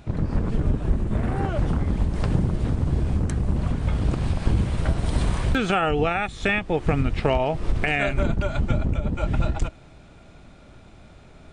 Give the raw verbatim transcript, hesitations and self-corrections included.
This is our last sample from the trawl, and